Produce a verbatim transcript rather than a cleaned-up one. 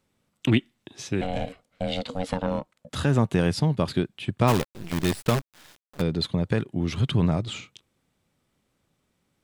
Oui. C'est... Euh, j'ai trouvé ça vraiment très intéressant parce que tu parles du destin euh, de ce qu'on appelle o retornados.